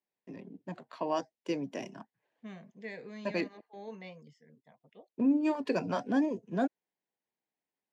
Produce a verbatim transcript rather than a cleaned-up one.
なんか変わってみたいな。うん、で、運なんか用の方をメインにするみたいなこと？運用っていうか、ななんなん